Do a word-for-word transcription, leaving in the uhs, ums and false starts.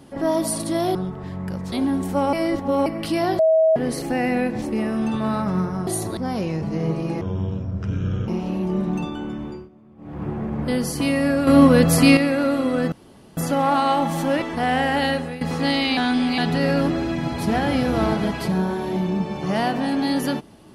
Bested, go cleaning for his boy kiss. His fair few months. Play a video game. It's you, it's you, it's all for everything I do. Tell you all the time, heaven is a